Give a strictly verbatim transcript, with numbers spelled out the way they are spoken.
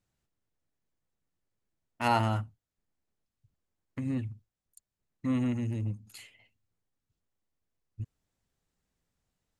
हाँ हाँ। हम्म हम्म हम्म हम्म, हम्म।